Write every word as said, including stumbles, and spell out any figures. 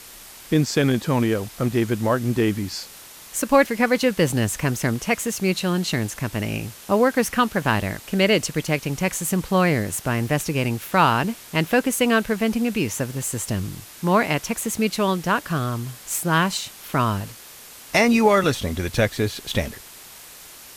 In San Antonio, I'm David Martin Davies. Support for Coverage of Business comes from Texas Mutual Insurance Company, a workers' comp provider committed to protecting Texas employers by investigating fraud and focusing on preventing abuse of the system. More at texasmutual.com slash fraud. And you are listening to the Texas Standard.